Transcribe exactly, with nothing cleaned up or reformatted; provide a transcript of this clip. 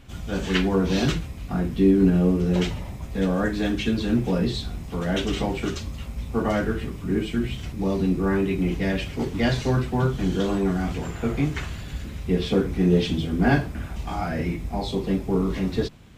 that we were then. I do know that there are exemptions in place for agriculture providers or producers, welding, grinding, and gas, gas torch work, and grilling or outdoor cooking, if certain conditions are met. I also think we're anticipating